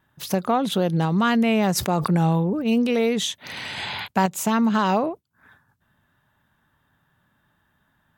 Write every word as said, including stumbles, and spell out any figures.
obstacles. We had no money. I spoke no English. But somehow